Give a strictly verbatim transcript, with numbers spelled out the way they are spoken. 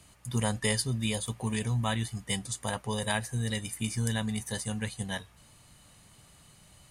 Durante esos días ocurrieron varios intentos para apoderarse del edificio de la administración regional.